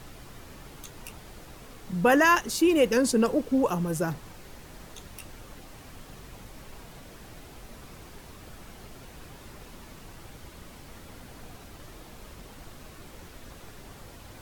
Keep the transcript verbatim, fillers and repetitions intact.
Bala shi ne ɗansu na uku a maza.